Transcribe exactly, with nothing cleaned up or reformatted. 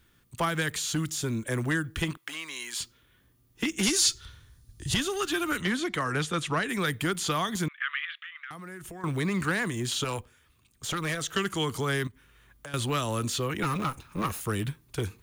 five X suits and, and weird pink beanies. He, he's he's a legitimate music artist that's writing like good songs, and I mean he's being nominated for and winning Grammys, so certainly has critical acclaim as well. And so, you know, I'm not I'm not afraid to